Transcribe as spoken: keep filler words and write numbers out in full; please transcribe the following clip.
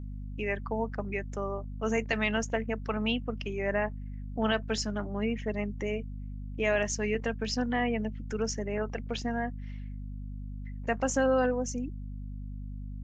y ver cómo cambió todo. O sea, y también nostalgia por mí, porque yo era una persona muy diferente y ahora soy otra persona y en el futuro seré otra persona. ¿Te ha pasado algo así?